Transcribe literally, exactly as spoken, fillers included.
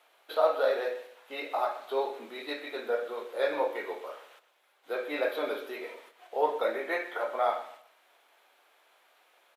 साफ जाहिर है कि आज जो बीजेपी के अंदर जो एन मौके के ऊपर जबकि इलेक्शन नजदीक है और कैंडिडेट अपना